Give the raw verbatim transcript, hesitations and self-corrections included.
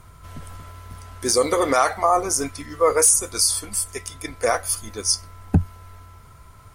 Besondere Merkmale sind die Überreste des fünfeckigen Bergfriedes.